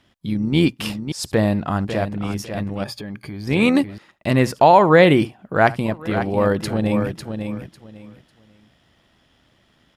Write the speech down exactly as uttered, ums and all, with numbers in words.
unique spin on Japanese and Western cuisine, and is already racking up the awards, winning